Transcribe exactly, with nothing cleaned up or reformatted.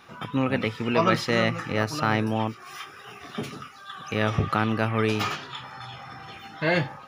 আপোনালোকে দেখিবলৈ পাইছে এয়া চাইমদ, এয়া শুকান গাহৰি।